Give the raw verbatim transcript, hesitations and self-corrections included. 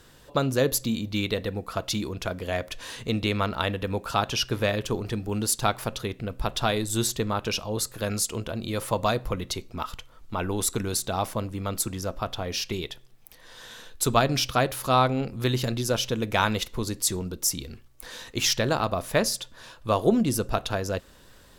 man selbst die Idee der Demokratie untergräbt, indem man eine demokratisch gewählte und im Bundestag vertretene Partei systematisch ausgrenzt und an ihr vorbei Politik macht, mal losgelöst davon, wie man zu dieser Partei steht. Zu beiden Streitfragen will ich an dieser Stelle gar nicht Position beziehen. Ich stelle aber fest, warum diese Partei seit